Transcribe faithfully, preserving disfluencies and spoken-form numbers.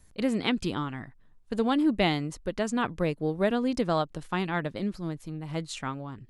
It is an empty honor, for the one who bends but does not break will readily develop the fine art of influencing the headstrong one.